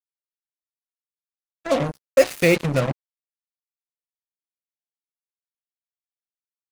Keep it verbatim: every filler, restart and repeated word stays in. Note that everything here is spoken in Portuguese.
Perfeito, então.